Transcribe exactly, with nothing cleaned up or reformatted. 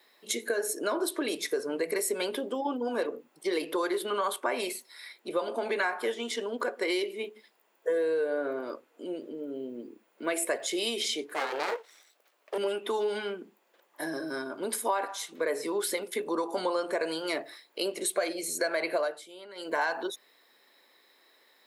não das políticas, um decrescimento do número de eleitores no nosso país. E vamos combinar que a gente nunca teve uh, um, um, uma estatística muito, uh, muito forte. O Brasil sempre figurou como lanterninha entre os países da América Latina em dados